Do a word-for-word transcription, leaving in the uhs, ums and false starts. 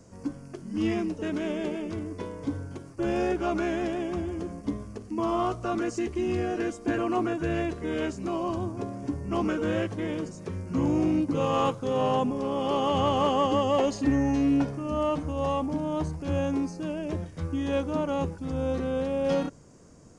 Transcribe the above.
Miénteme, pégame, mátame si quieres, pero no me dejes, no, no me dejes, nunca jamás, nunca jamás pensé llegar a querer.